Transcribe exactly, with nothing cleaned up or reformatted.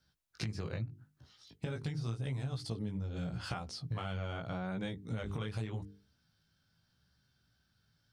Klinkt heel eng. Ja, dat klinkt altijd eng hè, als het wat minder uh, gaat. Ja. Maar uh, uh, nee, uh, collega Jeroen